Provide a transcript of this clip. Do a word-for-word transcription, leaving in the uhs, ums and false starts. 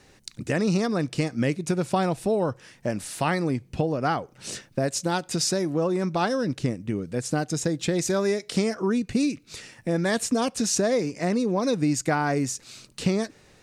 Denny Hamlin can't make it to the Final Four and finally pull it out. That's not to say William Byron can't do it. That's not to say Chase Elliott can't repeat. And that's not to say any one of these guys can't